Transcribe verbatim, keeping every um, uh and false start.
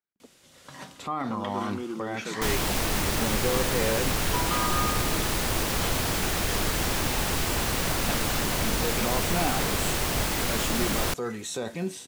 timer on, we're actually going to go ahead and take it off now. That should be about thirty seconds.